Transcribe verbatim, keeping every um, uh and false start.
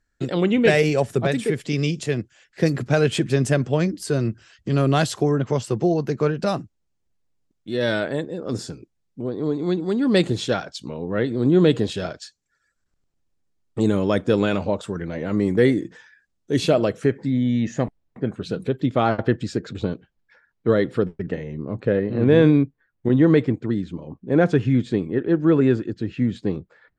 And when you make Bay off the bench fifteen they, each, and Clint Capella chipped in ten points, and you know, nice scoring across the board, they got it done. Yeah, and, and listen, when when when you're making shots, Mo, right? When you're making shots, you know, like the Atlanta Hawks were tonight. I mean, they they shot like fifty something percent, fifty-five, fifty-six percent, right, for the game. Okay, mm-hmm. And then when you're making threes, Mo, and that's a huge thing. It it really is. It's a huge thing.